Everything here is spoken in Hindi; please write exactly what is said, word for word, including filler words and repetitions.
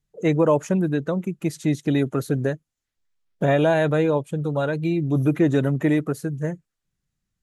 एक बार ऑप्शन दे देता हूँ कि किस चीज के लिए प्रसिद्ध है। पहला है भाई ऑप्शन तुम्हारा कि बुद्ध के जन्म के लिए प्रसिद्ध है।